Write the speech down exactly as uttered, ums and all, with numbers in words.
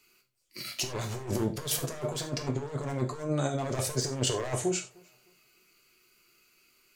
Και Λαβρίδου. Πρόσφατα ακούσαμε τον Υπουργό Οικονομικών να μεταφέρει δημοσιογράφους